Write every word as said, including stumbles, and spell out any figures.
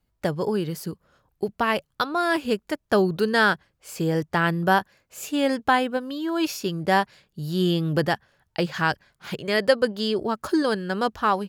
ꯅꯠꯇꯕ ꯑꯣꯏꯔꯁꯨ ꯎꯄꯥꯏ ꯑꯃꯍꯦꯛꯇ ꯇꯧꯗꯨꯅ ꯁꯦꯜ ꯇꯥꯟꯕ ꯁꯦꯜ ꯄꯥꯏꯕ ꯃꯤꯑꯣꯏꯁꯤꯡꯗ ꯌꯦꯡꯕꯗ ꯑꯩꯍꯥꯛ ꯍꯩꯅꯗꯕꯒꯤ ꯋꯥꯈꯜꯂꯣꯟ ꯑꯃ ꯐꯥꯎꯏ ꯫